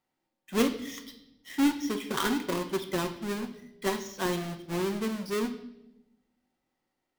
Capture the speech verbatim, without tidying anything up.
Drift fühlt sich verantwortlich dafür, dass seine Freundin so